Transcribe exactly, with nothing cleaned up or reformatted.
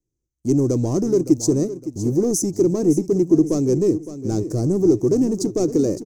என்னோட மாடுலர் கிச்சனை இவ்வளவு சீக்கிரமா ரெடி பண்ணி கொடுப்பாங்கன்னு நான் கனவுல கூட நினைச்சு பார்க்கல.